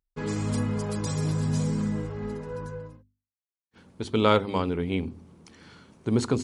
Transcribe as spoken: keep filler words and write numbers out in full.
Bismillahir-Rahmanir-Rahim. The misconception